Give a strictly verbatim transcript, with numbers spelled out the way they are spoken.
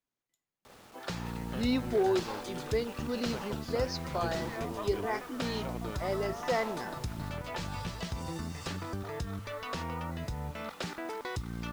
He was eventually replaced by Irakli Alassane.